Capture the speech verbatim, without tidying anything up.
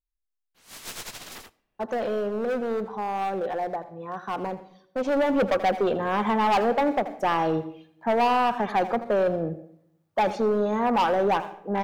ว่าตัวเองไม่ดีพอหรืออะไรแบบนี้ค่ะมันไม่ใช่เรื่องผิดปกตินะธนวัฒน์ไม่ต้องตกใจเพราะว่าใครๆก็เป็นแต่ทีนี้หมอเลยอยากแนะ